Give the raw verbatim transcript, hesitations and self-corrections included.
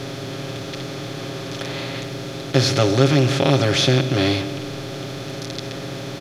as the living Father sent me.